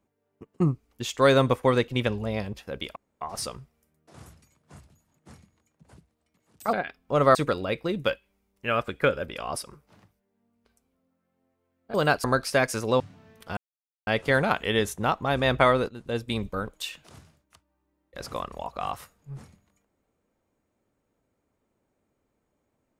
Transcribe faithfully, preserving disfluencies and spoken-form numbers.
Destroy them before they can even land. That'd be awesome. Probably one of our super likely, but you know, if we could, that'd be awesome. Probably not. Some merc stacks is low. I, I care not. It is not my manpower that, that is being burnt. Let's go and walk off.